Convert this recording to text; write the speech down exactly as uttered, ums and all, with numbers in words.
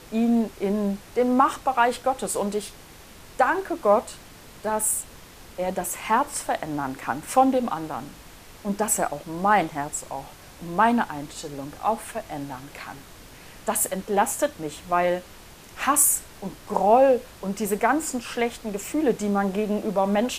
ihn in den Machtbereich Gottes. Und ich danke Gott, dass er das Herz verändern kann von dem anderen und dass er auch mein Herz auch, meine Einstellung auch verändern kann. Das entlastet mich, weil Hass und Groll und diese ganzen schlechten Gefühle, die man gegenüber Menschen